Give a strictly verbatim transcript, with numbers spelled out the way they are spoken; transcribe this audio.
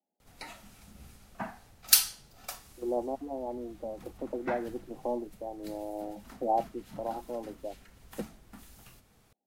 للأمانة يعني انت قصتك دي عجبتني خالص يعني، وعجبتني الصراحة خالص يعني.